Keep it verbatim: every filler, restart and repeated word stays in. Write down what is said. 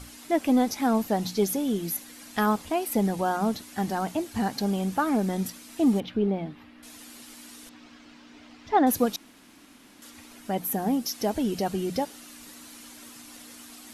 Looking at health and disease, our place in the world and our impact on the environment in which we live. Tell us what you... Website w w w